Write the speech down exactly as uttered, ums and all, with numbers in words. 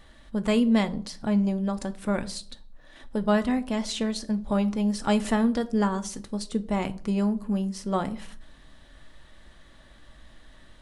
What they meant I knew not at first, but by their gestures and pointings I found at last it was to beg the young queen's life.